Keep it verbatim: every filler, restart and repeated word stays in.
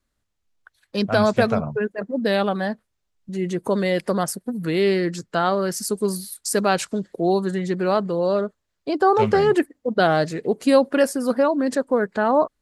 Ah, não Então eu pego esquenta não. o exemplo dela, né? De, de comer, tomar suco verde e tal. Esses sucos que você bate com couve, gengibre, eu adoro. Então eu não tenho Também. dificuldade. O que eu preciso realmente é cortar